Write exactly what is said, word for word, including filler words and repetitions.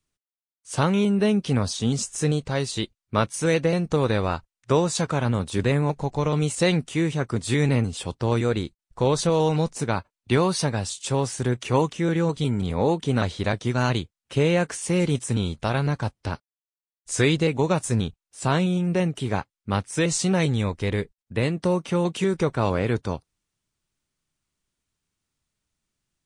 山陰電機の進出に対し、松江電灯では、同社からの受電を試みせんきゅうひゃくじゅうねん初頭より、交渉を持つが、両社が主張する供給料金に大きな開きがあり、契約成立に至らなかった。ついでごがつに、山陰電機が、松江市内における、電灯供給許可を得ると、